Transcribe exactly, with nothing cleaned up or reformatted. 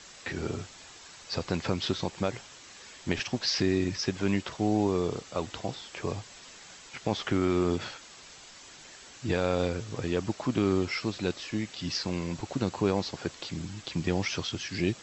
que certaines femmes se sentent mal. Mais je trouve que c'est c'est devenu trop euh, à outrance, tu vois. Je pense que il y a ouais, il y a beaucoup de choses là-dessus qui sont beaucoup d'incohérences en fait qui, m- qui me dérangent sur ce sujet.